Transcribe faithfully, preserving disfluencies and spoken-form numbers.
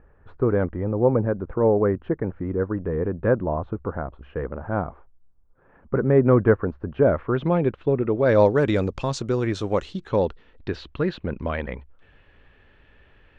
stood empty, and the woman had to throw away chicken feed every day at a dead loss of perhaps a shave and a half. But it made no difference to Jeff, for his mind had floated away already on the possibilities of what he called displacement mining.